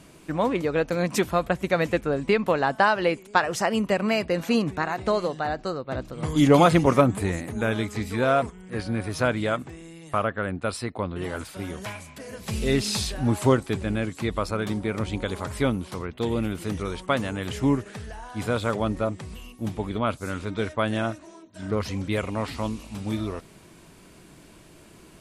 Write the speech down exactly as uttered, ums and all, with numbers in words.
El móvil, yo que lo tengo enchufado prácticamente todo el tiempo, la tablet, para usar internet, en fin, para todo, para todo, para todo. Y lo más importante, la electricidad es necesaria para calentarse cuando llega el frío. Es muy fuerte tener que pasar el invierno sin calefacción, sobre todo en el centro de España. En el sur quizás aguanta un poquito más, pero en el centro de España los inviernos son muy duros.